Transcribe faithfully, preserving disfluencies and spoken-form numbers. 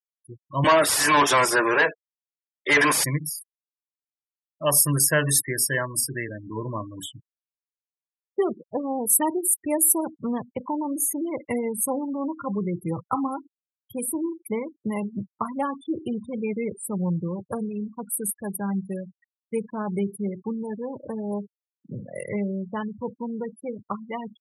Ama sizin hocanıza göre Adam Smith aslında servis piyasa yanlısı değil. Yani doğru mu anlamışım? Yok, e, servis piyasa e, ekonomisini e, savunduğunu kabul ediyor. Ama kesinlikle e, ahlaki ilkeleri savunduğu, örneğin haksız kazancı, rekabeti, bunları e, e, yani toplumdaki ahlak